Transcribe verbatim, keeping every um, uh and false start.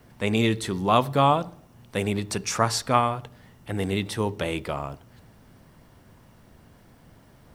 They needed to love God, they needed to trust God, and they needed to obey God.